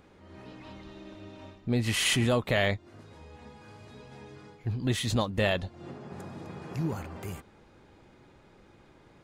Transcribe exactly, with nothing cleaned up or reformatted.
Means she's okay. At least she's not dead. You are dead.